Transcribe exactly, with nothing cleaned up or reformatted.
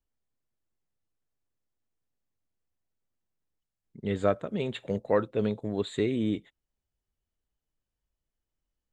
Exatamente, concordo também com você.